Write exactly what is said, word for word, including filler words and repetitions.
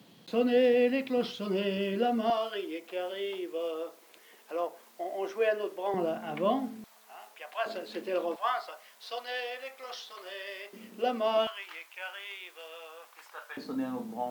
Sonnez les cloches, sonnez la mariée qui arrive. Alors, on, on jouait à notre branle avant, hein, puis après c'était le refrain, ça. Sonnez les cloches, sonnez la mariée qui arrive. Qu'est-ce que t'appelles sonner à notre branle?